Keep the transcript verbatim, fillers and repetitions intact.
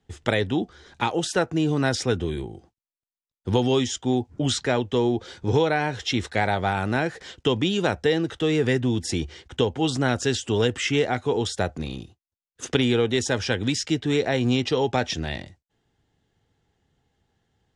vpredu a ostatní ho nasledujú. Vo vojsku, u skautov, v horách či v karavánach to býva ten, kto je vedúci, kto pozná cestu lepšie ako ostatní. V prírode sa však vyskytuje aj niečo opačné.